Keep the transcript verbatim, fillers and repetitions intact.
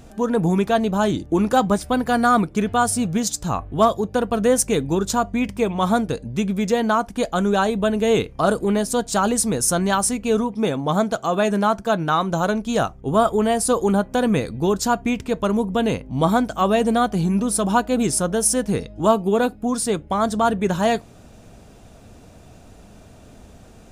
ने भूमिका निभाई। उनका बचपन का नाम कृपासी बिष्ट था। वह उत्तर प्रदेश के गोरछा पीठ के महंत दिग्विजय नाथ के अनुयायी बन गए और उन्नीस सौ चालीस में सन्यासी के रूप में महंत अवैधनाथ का नाम धारण किया। वह उन्नीस सौ उनहत्तर में गोरछा पीठ के प्रमुख बने। महंत अवैधनाथ हिंदू सभा के भी सदस्य थे। वह गोरखपुर से पांच बार विधायक